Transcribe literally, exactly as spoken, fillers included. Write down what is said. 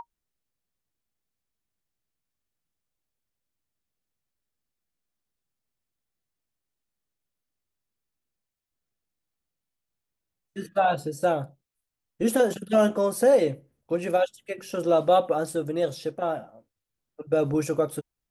C'est ça, c'est ça. Juste, un- je te donne un conseil. Quand tu vas acheter quelque chose là-bas, pour un souvenir, je sais pas, un babouche ou quoi que ce soit,